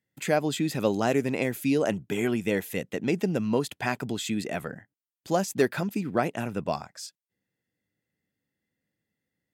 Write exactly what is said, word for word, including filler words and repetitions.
Travel shoes have a lighter-than-air feel and barely-there fit that made them the most packable shoes ever. Plus, they're comfy right out of the box.